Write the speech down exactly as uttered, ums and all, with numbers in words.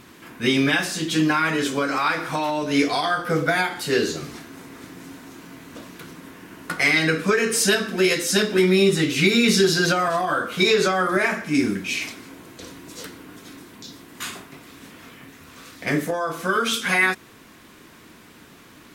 The message tonight is what I call the Ark of Baptism. And to put it simply, it simply means that Jesus is our ark. He is our refuge. And for our first passage,